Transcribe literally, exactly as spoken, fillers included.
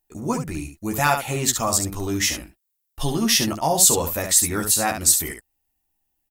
would be without haze causing pollution. Pollution also affects the Earth's atmosphere.